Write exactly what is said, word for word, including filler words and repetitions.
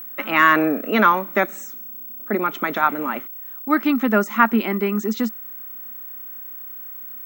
And, you know, that's pretty much my job in life. Working for those happy endings is just